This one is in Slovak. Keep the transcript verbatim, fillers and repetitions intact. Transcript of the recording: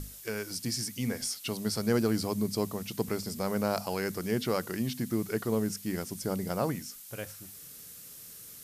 z This is Ines, čo sme sa nevedeli zhodnúť celkom, čo to presne znamená, ale je to niečo ako Inštitút ekonomických a sociálnych analýz. Presne.